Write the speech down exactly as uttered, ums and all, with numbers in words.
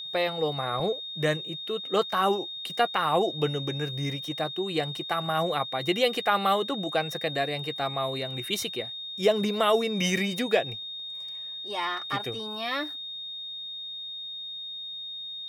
apa yang lo mau, dan itu lo tahu, kita tahu bener-bener diri kita tuh yang kita mau apa. Jadi yang kita mau tuh bukan sekedar yang kita mau yang di fisik ya, yang dimauin diri juga nih. Ya, gitu. Artinya